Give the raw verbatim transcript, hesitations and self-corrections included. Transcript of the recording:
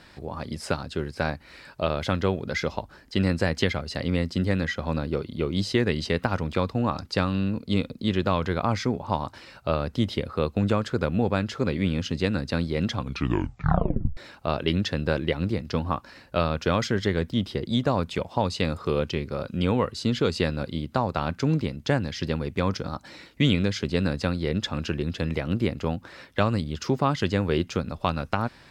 我一次啊，就是在呃上周五的时候，今天再介绍一下，因为今天的时候呢，有有一些的一些大众交通啊，将一一直到这个二十五号啊，呃地铁和公交车的末班车的运营时间呢，将延长至呃凌晨的两点钟哈，呃主要是这个地铁一到九号线和这个牛耳新社线呢，以到达终点站的时间为标准啊，运营的时间呢将延长至凌晨两点钟，然后呢以出发时间为准的话呢，搭